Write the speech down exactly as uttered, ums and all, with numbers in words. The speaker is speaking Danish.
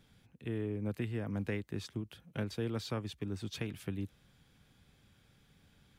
øh, når det her mandat det er slut. Altså ellers så har vi spillet totalt fallit.